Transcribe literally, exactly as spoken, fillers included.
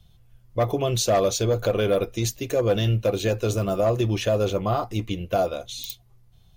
Va començar la seva carrera artística venent targetes de Nadal dibuixades a mà i pintades.